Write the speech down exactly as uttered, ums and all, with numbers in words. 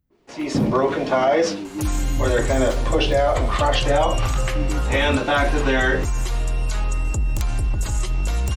See some broken ties where they're kind of pushed out and crushed out, and the fact that they're